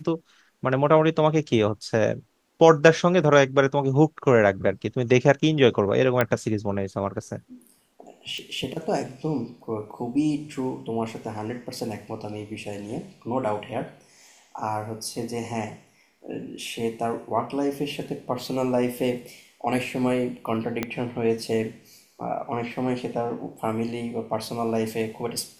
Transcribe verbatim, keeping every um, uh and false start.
কিন্তু মানে মোটামুটি তোমাকে কি হচ্ছে পর্দার সঙ্গে ধরো একবারে তোমাকে হুক করে রাখবে আর কি, তুমি দেখে আর কি এনজয় করবে, এরকম একটা সিরিজ মনে হয়েছে আমার কাছে। সে- সেটা তো একদম খু- খুবই ট্রু, তোমার সাথে হান্ড্রেড পার্সেন্ট একমত আমি এই বিষয় নিয়ে, নো ডাউট হেয়ার। আর হচ্ছে যে হ্যাঁ, সে তার ওয়ার্ক লাইফের সাথে পার্সোনাল লাইফে অনেক সময় কন্ট্রাডিকশন হয়েছে, আহ, অনেক সময় সে তার ফ্যামিলি বা পার্সোনাল লাইফে খুব একটা